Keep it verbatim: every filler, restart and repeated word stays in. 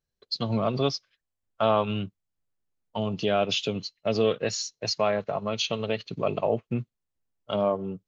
ist noch ein anderes. Ähm, und ja, das stimmt. Also es, es war ja damals schon recht überlaufen. Ähm,